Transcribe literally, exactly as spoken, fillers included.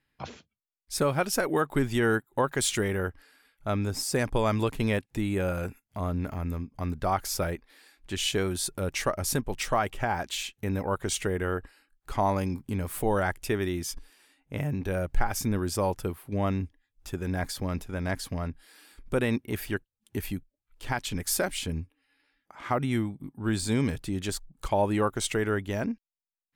So how does that work with your orchestrator? Um, the sample I'm looking at the uh, on on the on the docs site just shows a, try, a simple try catch in the orchestrator, calling you know four activities and uh, passing the result of one to the next one to the next one. But in, if you're if you catch an exception, how do you resume it? Do you just call the orchestrator again?